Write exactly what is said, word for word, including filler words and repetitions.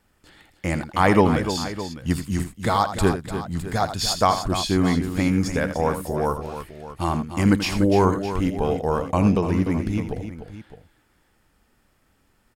and, and idleness. idleness. You've, you've got to, to you've got to stop pursuing things that are for um, immature people or unbelieving people.